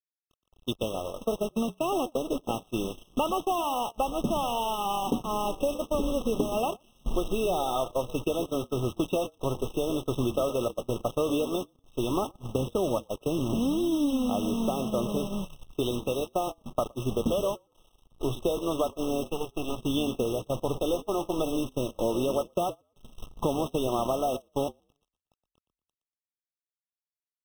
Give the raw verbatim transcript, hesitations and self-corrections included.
y pegado. Porque me está la verde. Así es. Vamos a, vamos a, a ¿qué le podemos decir, regalar? Pues sí, a obsequiar a nuestros escuchas, cortesía de nuestros invitados de la, del pasado viernes, se llama Beso Oaxaqueño. Mm. Ahí está, entonces, si le interesa, participe, pero usted nos va a tener que decir lo siguiente, ya sea por teléfono con Berenice o vía WhatsApp, cómo se llamaba la expo